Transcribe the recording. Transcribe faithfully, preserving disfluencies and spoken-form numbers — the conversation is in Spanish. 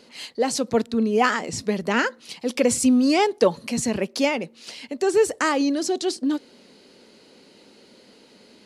las oportunidades, ¿verdad? El crecimiento que se requiere. Entonces ahí nosotros no